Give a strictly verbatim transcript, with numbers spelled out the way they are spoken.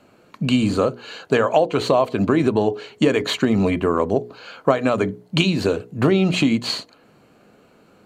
Giza. They are ultra soft and breathable, yet extremely durable. Right now, the Giza Dream Sheets